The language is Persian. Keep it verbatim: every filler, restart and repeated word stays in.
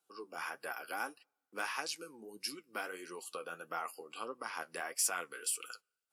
رو به حداقل و حجم موجود برای رخ دادن برخوردها رو به حد اکثر برسونن.